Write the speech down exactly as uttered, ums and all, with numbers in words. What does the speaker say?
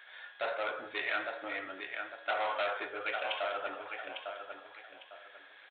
Das sollten Sie ehren, das nehmen Sie ernst. Darauf weist die Berichterstatterin, Berichterstatterin, Berichterstatterin.